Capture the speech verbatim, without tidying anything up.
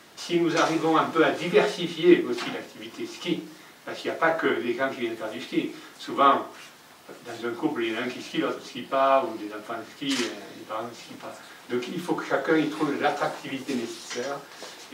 Si nous arrivons un peu à diversifier aussi l'activité ski, parce qu'il n'y a pas que des gens qui viennent faire du ski. Souvent, dans un couple, il y en a un qui skie, l'autre ne skie pas, ou des enfants skient, les parents ne skient pas. Donc il faut que chacun y trouve l'attractivité nécessaire.